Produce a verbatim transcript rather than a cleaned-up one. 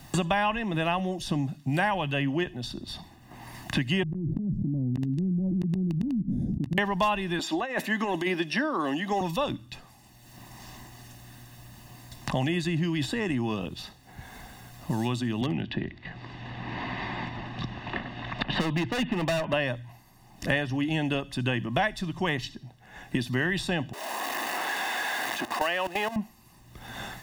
about him, and then I want some nowadays witnesses to give their testimony. And then what we're going to do with everybody that's left, you're going to be the juror, and you're going to vote on is he who he said he was, or was he a lunatic? So be thinking about that as we end up today. But back to the question. It's very simple. To crown him,